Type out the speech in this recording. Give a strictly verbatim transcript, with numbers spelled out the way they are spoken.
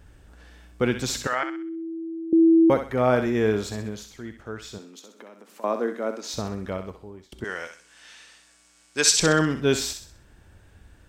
But it describes what God is in his three persons, of God the Father, God the Son, and God the Holy Spirit. This term, this